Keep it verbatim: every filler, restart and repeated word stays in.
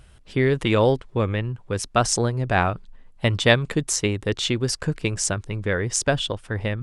Here the old woman was bustling about, and Jem could see that she was cooking something very special for him.